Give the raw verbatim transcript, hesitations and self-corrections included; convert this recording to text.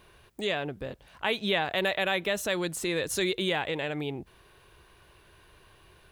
Yeah, in a bit. I yeah, and I, and I guess I would say that. So yeah, and, and I mean,